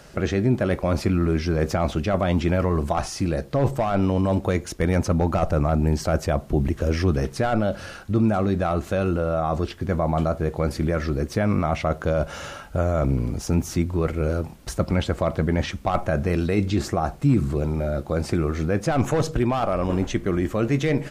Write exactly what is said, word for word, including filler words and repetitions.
Președintele Consiliului Județean Suceava, inginerul Vasile Tofan, un om cu experiență bogată în administrația publică județeană. Dumnealui, de altfel, a avut și câteva mandate de consilier județean, așa că um, sunt sigur stăpânește foarte bine și partea de legislativ în Consiliul Județean. Fost primar al municipiului Fălticeni.